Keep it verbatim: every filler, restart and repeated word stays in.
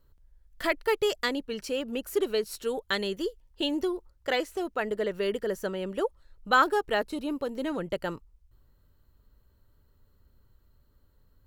ఖట్ఖటే అని పిలిచే mixed veg strew అనేది హిందూ, క్రైస్తవ పండుగల వేడుకల సమయంలో బాగా ప్రాచుర్యం పొందిన వంటకం.